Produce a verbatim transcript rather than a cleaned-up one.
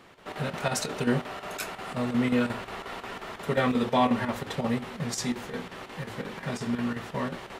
and it passed it through. Uh, let me uh, go down to the bottom half of twenty and see if it if it has a memory for it.